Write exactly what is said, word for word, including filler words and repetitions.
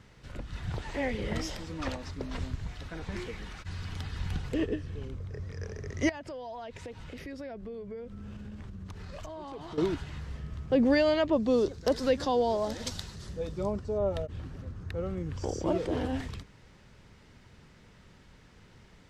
There he is. This is my last one. What kind of fish is it? Yeah, it's a walleye, cause like, it feels like a boot, bro. Oh. What's a boot? Like reeling up a boot. That's what they call walleye. They don't, uh, I don't even see what it. What the heck?